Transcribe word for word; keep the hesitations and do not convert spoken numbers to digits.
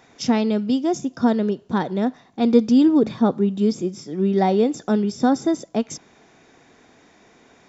China's biggest economic partner, and the deal would help reduce its reliance on resources exports.